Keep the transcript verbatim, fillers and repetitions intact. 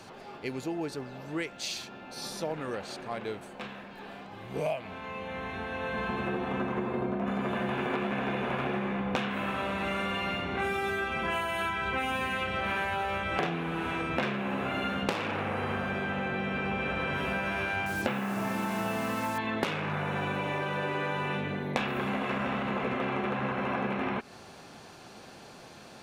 it was always a rich, sonorous kind of one.